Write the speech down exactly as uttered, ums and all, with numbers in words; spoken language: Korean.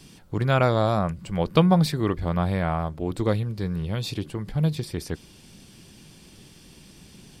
우리나라가 좀 어떤 방식으로 변화해야 모두가 힘든 이 현실이 좀 편해질 수 있을까?